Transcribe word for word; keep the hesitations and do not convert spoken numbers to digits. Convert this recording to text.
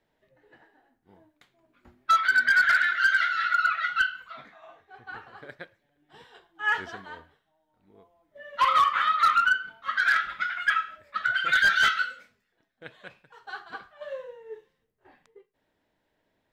그래서 뭐, 뭐.